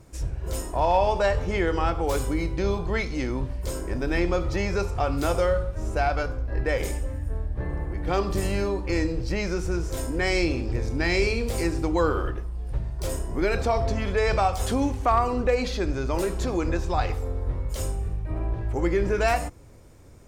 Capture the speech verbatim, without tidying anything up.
All that hear my voice, we do greet you in the name of Jesus, another Sabbath day. We come to you in Jesus' name. His name is the Word. We're going to talk to you today about two foundations. There's only two in this life. Before we get into that,